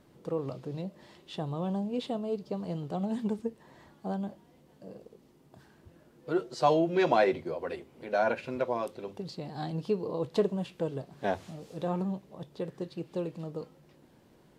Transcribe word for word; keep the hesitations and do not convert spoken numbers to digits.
അത്രേ ഉള്ളൂ. അതിന് ക്ഷമ വേണമെങ്കിൽ ക്ഷമയിരിക്കാം, എന്താണ് വേണ്ടത് അതാണ്. ഒരു സൗമ്യമായിരിക്കും അവിടെയും ഈ ഡയറക്ഷൻ്റെ ഭാഗത്തിലും. തീർച്ചയായും എനിക്ക് ഒച്ചെടുക്കുന്ന ഇഷ്ടമല്ല, ഒരാളും ഒച്ചെടുത്ത് ചീത്ത വിളിക്കുന്നതോ